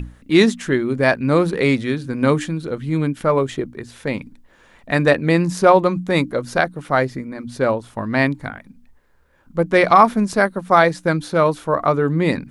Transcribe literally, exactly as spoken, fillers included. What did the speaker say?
It is true that in those ages the notions of human fellowship is faint, and that men seldom think of sacrificing themselves for mankind. But they often sacrifice themselves for other men,